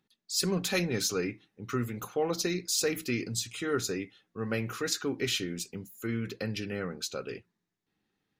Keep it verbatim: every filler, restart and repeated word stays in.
Simultaneously, improving quality, safety and security remain critical issues in food engineering study.